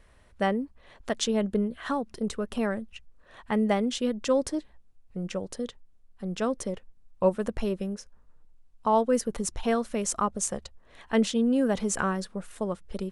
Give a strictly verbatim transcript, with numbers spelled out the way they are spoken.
then that she had been helped into a carriage, and then she had jolted and jolted and jolted over the pavings, always with his pale face opposite, and she knew that his eyes were full of pity.